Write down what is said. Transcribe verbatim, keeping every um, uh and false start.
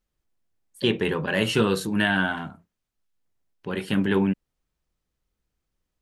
¿Qué? Sí. Pero para ellos una, por ejemplo, un,